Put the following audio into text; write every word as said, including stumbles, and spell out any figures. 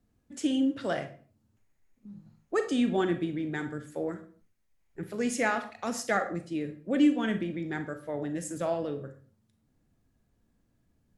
Team play. What do you want to be remembered for? And Felicia, I'll, I'll start with you. What do you want to be remembered for when this is all over?